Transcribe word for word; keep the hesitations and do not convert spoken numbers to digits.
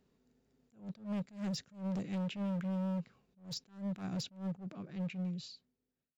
The automaker has claimed the engine greening was done by a small group of engineers.